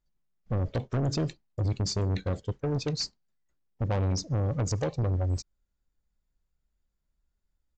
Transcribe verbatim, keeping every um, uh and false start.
uh, top primitive. As you can see, we have two primitives. One is uh, at the bottom and one is